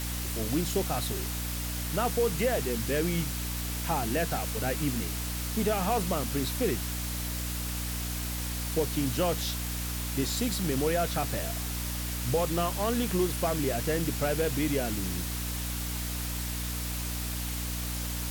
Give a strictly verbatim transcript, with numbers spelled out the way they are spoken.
for Windsor Castle. Now for there dem bury her later for that evening with her husband Prince Philip for King George the Sixth Memorial Chapel. But now only close family attend the private burial.